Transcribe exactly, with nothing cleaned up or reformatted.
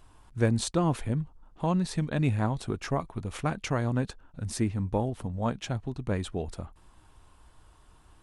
Then starve him, harness him anyhow to a truck with a flat tray on it, and see him bowl from Whitechapel to Bayswater.